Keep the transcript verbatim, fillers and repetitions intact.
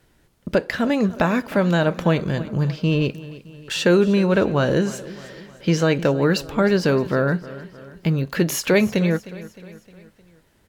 But coming back from that appointment, when he showed me what it was, he's like, the worst part is over, and you could strengthen your...